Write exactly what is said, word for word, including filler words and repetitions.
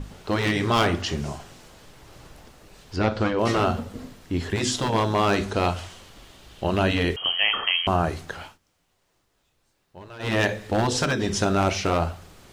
to je i majčino. Zato je ona i Hristova majka, ona je majka. Ona je posrednica naša